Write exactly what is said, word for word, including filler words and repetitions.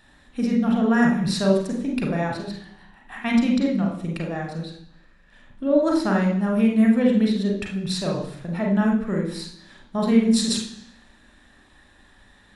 He did not allow himself to think about it, and he did not think about it. But all the same, though he never admitted it to himself and had no proofs, not even suspicion,